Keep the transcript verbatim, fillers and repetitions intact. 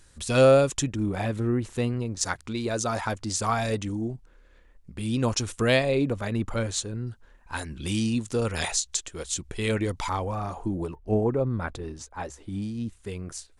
Observe to do everything exactly as I have desired you. Be not afraid of any person, and leave the rest to a superior power who will order matters as he thinks